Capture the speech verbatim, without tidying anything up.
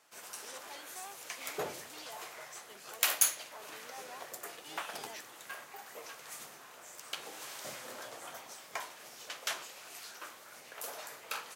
Localizadas en energía temporal ordenada y jerárquica.